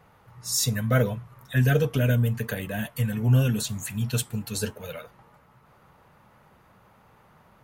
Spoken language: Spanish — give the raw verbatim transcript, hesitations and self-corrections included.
Sin embargo, el dardo claramente caerá en alguno de los infinitos puntos del cuadrado.